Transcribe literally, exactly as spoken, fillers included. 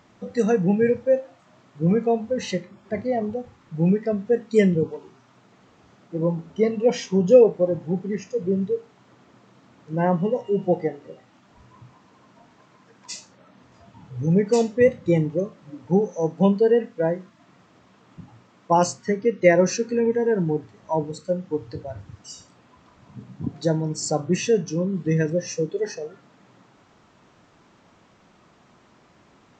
উৎপত্তি হয় ভূমিরূপের ভূমিকম্পের, সেটাকে আমরা ভূমিকম্পের কেন্দ্র বলি, এবং কেন্দ্র সোজা উপরে ভূপৃষ্ঠ বিন্দুর নাম হলো উপকেন্দ্র। ভূমিকম্পের কেন্দ্র ভূ অভ্যন্তরের প্রায় পাঁচ থেকে তেরোশো কিলোমিটারের মধ্যে অবস্থান করতে পারে। যেমন ছাব্বিশে জুন দুই হাজার সতেরো সালে